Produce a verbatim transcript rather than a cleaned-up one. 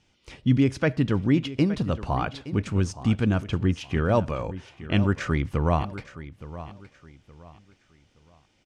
You'd be expected to reach into the pot, which was deep enough to reach to your elbow, and retrieve the rock.